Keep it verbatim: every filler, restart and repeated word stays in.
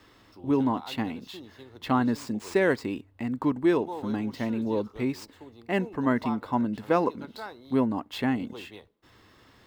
will not change. China's sincerity and goodwill for maintaining world peace and promoting common development will not change.